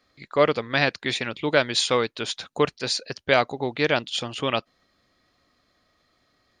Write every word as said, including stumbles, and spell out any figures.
Kord on mehed küsinud lugemissoovitust, kurtes, et pea kogu kirjandus on suunatud